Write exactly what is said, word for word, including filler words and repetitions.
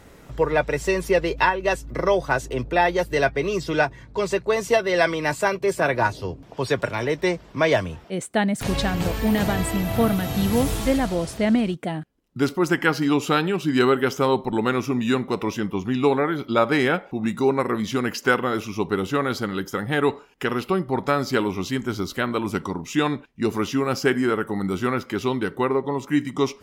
por la presencia de algas rojas en playas de la península, consecuencia del amenazante sargazo. José Pernalete, Miami. Están escuchando un avance informativo de La Voz de América. Después de casi dos años y de haber gastado por lo menos un millón cuatrocientos mil dólares, la D E A publicó una revisión externa de sus operaciones en el extranjero que restó importancia a los recientes escándalos de corrupción y ofreció una serie de recomendaciones que son, de acuerdo con los críticos,